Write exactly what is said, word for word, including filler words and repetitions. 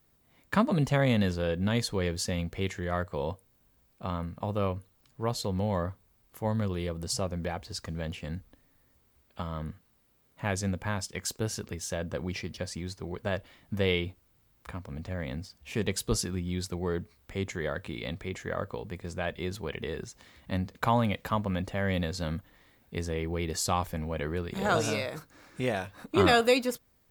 Complementarian is a nice way of saying patriarchal, um, although Russell Moore, formerly of the Southern Baptist Convention, um, has in the past explicitly said that we should just use the word, that they, complementarians, should explicitly use the word patriarchy and patriarchal because that is what it is. And calling it complementarianism is a way to soften what it really is. Hell yeah. Yeah. You uh, know, they just